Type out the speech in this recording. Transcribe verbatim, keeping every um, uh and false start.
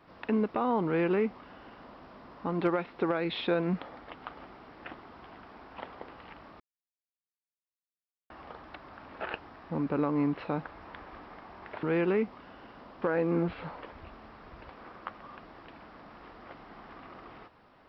in the barn really, under restoration. One belonging to really friends.